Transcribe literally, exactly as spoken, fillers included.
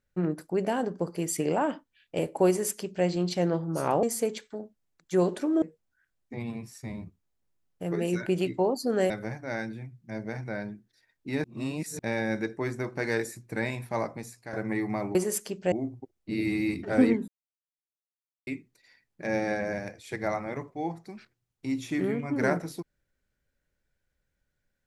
muito cuidado, porque, sei lá, é, coisas que pra gente é normal, vai ser, tipo, de outro mundo. Sim, sim. É Pois meio é, e- perigoso, né? é verdade, é verdade. E assim, é, depois de eu pegar esse trem, falar com esse cara meio maluco, Coisas que pra... e aí é, chegar lá no aeroporto e tive uma Uhum. grata